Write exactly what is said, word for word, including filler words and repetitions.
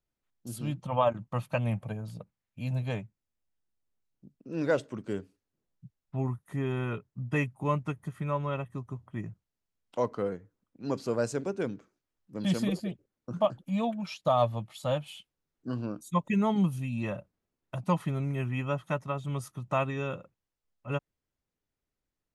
Recebi Uhum. trabalho para ficar na empresa e neguei, Negaste porquê? porque dei conta que afinal não era aquilo que eu queria. Ok. Uma pessoa vai sempre a tempo. Vamos Sim, sempre sim, a sim. tempo. Pá, e eu gostava, percebes? Uhum. Só que eu não me via até o fim da minha vida a ficar atrás de uma secretária. Olha,